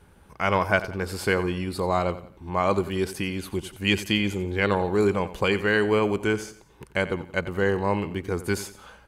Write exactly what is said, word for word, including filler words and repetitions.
I don't have to necessarily use a lot of my other V S Ts, which V S Ts in general really don't play very well with this at the at the very moment, because this